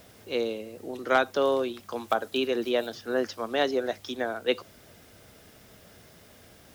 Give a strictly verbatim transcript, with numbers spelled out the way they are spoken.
eh, un rato y compartir el Día Nacional del Chamamé allí en la esquina de